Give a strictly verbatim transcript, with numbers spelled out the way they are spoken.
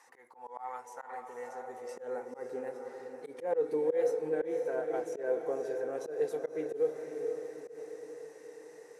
que cómo va a avanzar la inteligencia artificial, las máquinas. Y claro, tú ves una vista hacia cuando se estrenó esos capítulos